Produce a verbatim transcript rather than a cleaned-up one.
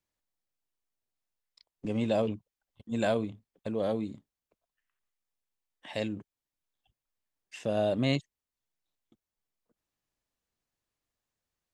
جميلة أوي، جميلة أوي، حلوة أوي. حلو. فماشي.